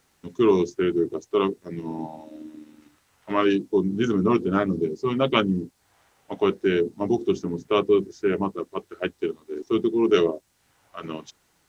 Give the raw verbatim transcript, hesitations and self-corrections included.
苦労しているというか、ストラあのあまりこうリズムに乗れてないので、そういう中に、まあ、こうやって、まあ、僕としてもスタートしてまたパッて入っているので、そういうところではあの